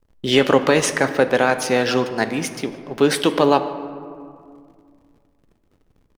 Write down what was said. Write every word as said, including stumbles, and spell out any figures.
Європейська федерація журналістів виступила